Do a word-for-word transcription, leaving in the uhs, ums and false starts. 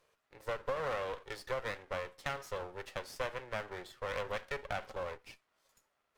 The borough is governed by a council which has seven members who are elected at-large.